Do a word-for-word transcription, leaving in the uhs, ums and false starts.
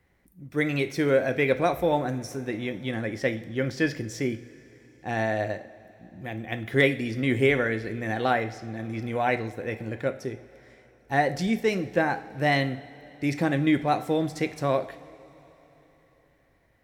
bringing it to a, a bigger platform, and so that you you know, like you say, youngsters can see uh, and and create these new heroes in their lives and, and these new idols that they can look up to. Uh, do you think that then these kind of new platforms, TikTok,